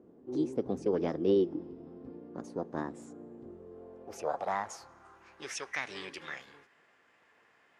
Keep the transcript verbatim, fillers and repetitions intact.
conquista com seu olhar meigo, com a sua paz, o seu abraço e o seu carinho de mãe.